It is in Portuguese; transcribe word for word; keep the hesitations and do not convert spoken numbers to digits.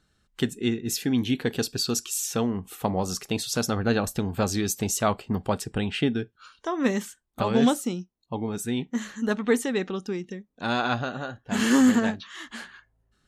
que esse filme indica que as pessoas que são famosas, que têm sucesso, na verdade, elas têm um vazio existencial que não pode ser preenchido? Talvez. Talvez. Algumas sim. Algumas sim? Dá pra perceber pelo Twitter. Ah, tá, é verdade.